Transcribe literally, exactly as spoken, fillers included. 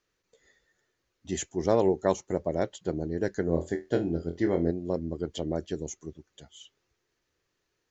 Disposar de locals preparats de manera que no afecten negativament l'emmagatzematge dels productes.